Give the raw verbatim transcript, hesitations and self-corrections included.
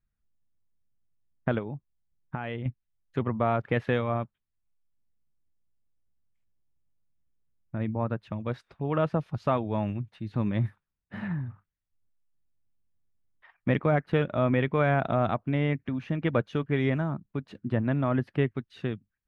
Hello. हाय। सुप्रभात, कैसे हो आप? मैं भी बहुत अच्छा हूँ, बस थोड़ा सा फंसा हुआ हूँ चीज़ों में। मेरे को एक्चुअल मेरे को अ, अ, अपने ट्यूशन के बच्चों के लिए ना कुछ जनरल नॉलेज के कुछ